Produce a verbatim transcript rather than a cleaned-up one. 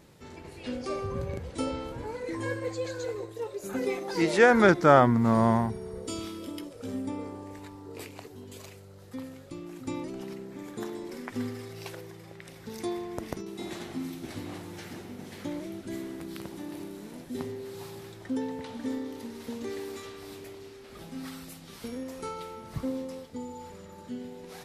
Idziemy tam, no.